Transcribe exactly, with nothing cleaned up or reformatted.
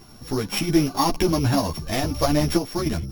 for achieving optimum health and financial freedom.